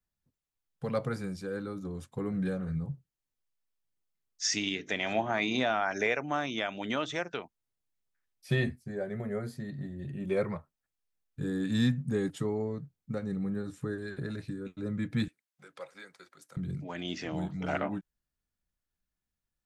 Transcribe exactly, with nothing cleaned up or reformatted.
por la presencia de los dos colombianos, ¿no? Sí, tenemos ahí a Lerma y a Muñoz, ¿cierto? Sí, sí, Dani Muñoz y, y, y Lerma. Eh, y de hecho, Daniel Muñoz fue elegido el M V P del partido, entonces pues también muy, Buenísimo, muy claro. orgulloso.